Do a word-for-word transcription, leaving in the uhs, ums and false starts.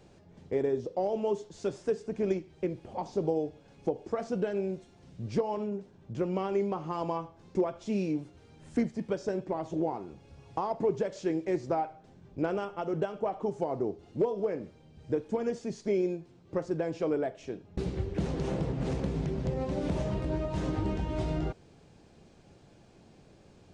It is almost statistically impossible for President John Dramani Mahama to achieve fifty percent plus one. Our projection is that Nana Addo Dankwa Akufo-Addo will win the twenty sixteen presidential election.